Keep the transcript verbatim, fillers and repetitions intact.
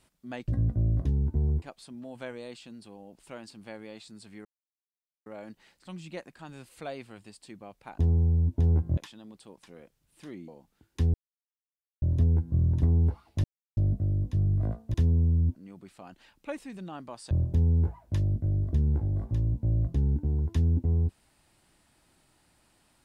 make up some more variations or throw in some variations of your own, as long as you get the kind of the flavour of this two bar pattern section, and we'll talk through it. Three, four. And you'll be fine. Play through the nine bar section.